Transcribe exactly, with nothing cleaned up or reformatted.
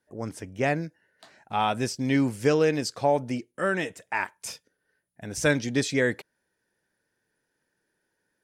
once again. Uh, this new villain is called the Earn It Act, and the Senate Judiciary